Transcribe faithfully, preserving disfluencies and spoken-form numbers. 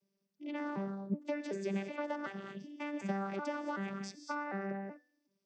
You know, they're just in it for the money, and so I don't want more.